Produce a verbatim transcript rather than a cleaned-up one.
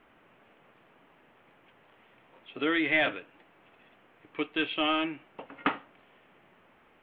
So there you have it. You put this on,